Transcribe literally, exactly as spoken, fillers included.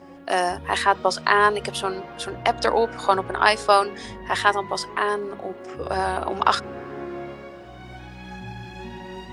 Uh, hij gaat pas aan. Ik heb zo'n, zo'n app erop, gewoon op een iPhone. Hij gaat dan pas aan op, uh, om acht